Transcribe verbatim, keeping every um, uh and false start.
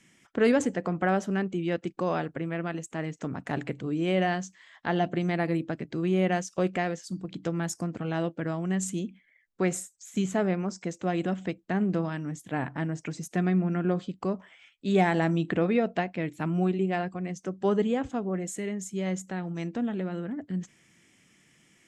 pero ibas y te comprabas un antibiótico al primer malestar estomacal que tuvieras, a la primera gripa que tuvieras. Hoy cada vez es un poquito más controlado, pero aún así, pues sí sabemos que esto ha ido afectando a, nuestra, a nuestro sistema inmunológico y a la microbiota, que está muy ligada con esto. ¿Podría favorecer en sí a este aumento en la levadura?